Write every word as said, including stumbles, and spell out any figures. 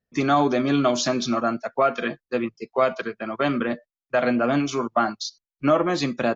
dinou de mil nou-cents noranta-quatre, de vint-i-quatre de novembre, d'arrendaments urbans, normes imperatives